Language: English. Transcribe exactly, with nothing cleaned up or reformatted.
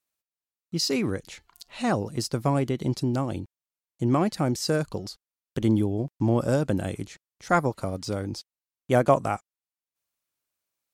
You see, Rich, hell is divided into nine. In my time, circles, but in your, more urban age, travel card zones. Yeah, I got that.